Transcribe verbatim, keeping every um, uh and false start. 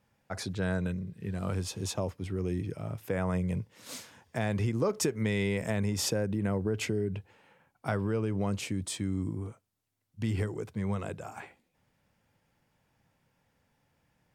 oxygen, and you know his his health was really uh, failing, and and he looked at me and he said, you know, Richard, I really want you to be here with me when I die.